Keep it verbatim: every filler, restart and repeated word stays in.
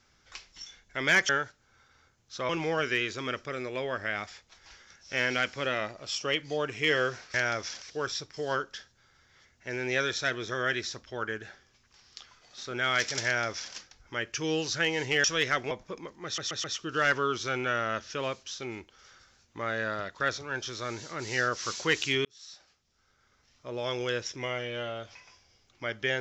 I'm actually, so one more of these I'm going to put in the lower half. And I put a, a straight board here, have for support, and then the other side was already supported. So now I can have my tools hanging here. Actually, have I'll put my, my, my screwdrivers and uh, Phillips and my uh, crescent wrenches on on here for quick use, along with my uh, my bend.